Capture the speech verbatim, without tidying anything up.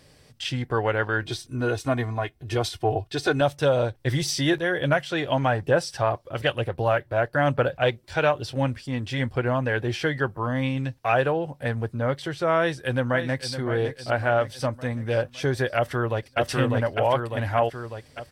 cheap or whatever, just that's not even like adjustable, just enough to, if you see it there. And actually on my desktop, I've got like a black background, but I cut out this one P N G and put it on there. They show your brain idle and with no exercise. And then right next to it, I have something that shows it after like a ten minute walk and how